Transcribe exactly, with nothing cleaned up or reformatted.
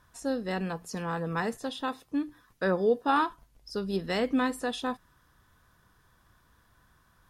Es werden nationale Meisterschaften, Europa- sowie Weltmeisterschaften